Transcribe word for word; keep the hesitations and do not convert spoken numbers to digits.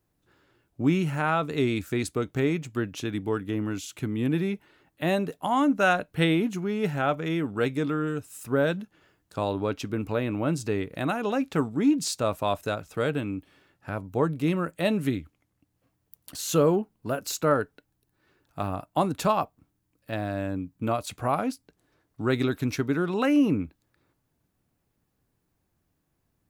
We have a Facebook page, Bridge City Board Gamers Community, and on that page we have a regular thread called What You've Been Playing Wednesday, and I like to read stuff off that thread and have board gamer envy. So let's start. Uh, on the top, and not surprised, regular contributor Lane.